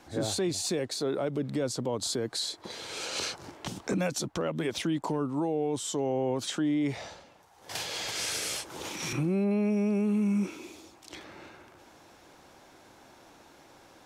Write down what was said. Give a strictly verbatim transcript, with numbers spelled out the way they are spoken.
So yeah. Say six, I would guess about six. And that's a, probably a three chord roll, so three. Hmm.